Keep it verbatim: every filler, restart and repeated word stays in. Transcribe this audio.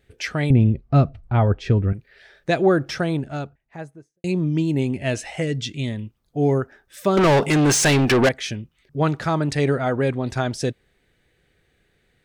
training up our children. That word train up has the same meaning as hedge in or funnel in the same direction. One commentator I read one time said,